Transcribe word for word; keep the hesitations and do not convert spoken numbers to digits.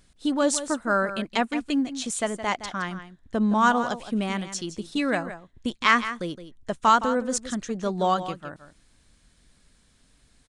He was for her, in everything that she said at that time, the model of humanity, the hero, the athlete, the father of his country, the lawgiver.